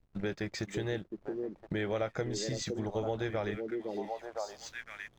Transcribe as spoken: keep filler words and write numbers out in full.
devait être exceptionnel. Mais voilà, comme ici, si vous le revendez vers les